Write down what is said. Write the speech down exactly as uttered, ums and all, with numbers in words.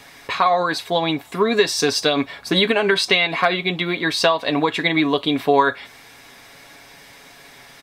power is flowing through this system so you can understand how you can do it yourself and what you're going to be looking for.